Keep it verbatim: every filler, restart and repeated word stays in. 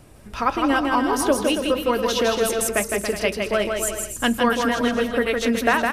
popping up almost a week before the show was expected to take place. Unfortunately, with predictions that